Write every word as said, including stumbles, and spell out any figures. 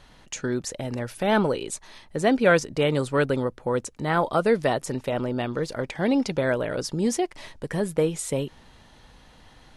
troops and their families. As N P R's Daniel Zwerdling reports, now other vets and family members are turning to Barolero's music because they say